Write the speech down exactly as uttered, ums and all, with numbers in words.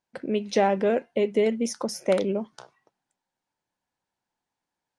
Mick Jagger ed Elvis Costello.